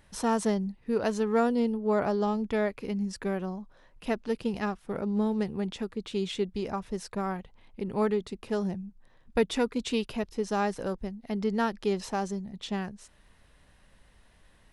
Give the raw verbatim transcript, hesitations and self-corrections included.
Sazin, who as a ronin wore a long dirk in his girdle, kept looking out for a moment when Chokichi should be off his guard in order to kill him, but Chokichi kept his eyes open and did not give Sazin a chance.